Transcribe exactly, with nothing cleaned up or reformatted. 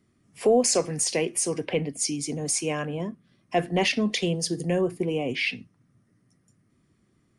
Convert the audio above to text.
Four sovereign states or dependencies in Oceania have national teams with no affiliation.